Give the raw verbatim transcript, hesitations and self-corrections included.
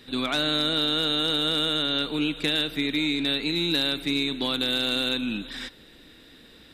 دعاء الكافرين إلا في ضلال.